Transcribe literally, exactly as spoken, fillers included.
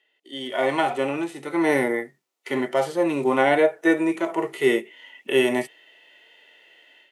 Y además, yo no necesito que me, que me pases a ninguna área técnica porque eh, en